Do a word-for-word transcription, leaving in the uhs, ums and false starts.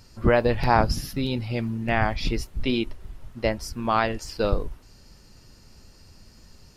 I'd rather have seen him gnash his teeth than smile so.